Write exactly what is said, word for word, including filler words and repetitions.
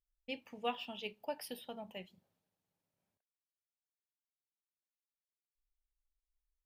pouvoir changer quoi que ce soit dans ta vie?